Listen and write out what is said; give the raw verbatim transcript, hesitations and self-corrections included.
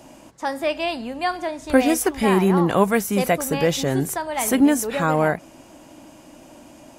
Participating in overseas exhibitions, Cigna's power